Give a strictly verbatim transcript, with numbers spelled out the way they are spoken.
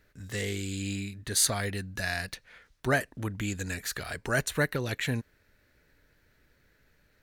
they decided that Brett would be the next guy. Brett's recollection